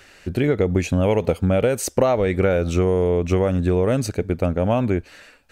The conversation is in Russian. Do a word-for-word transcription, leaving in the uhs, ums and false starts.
три, как обычно, на воротах Мерет. Справа играет Джо, Джованни Ди Лоренцо, капитан команды.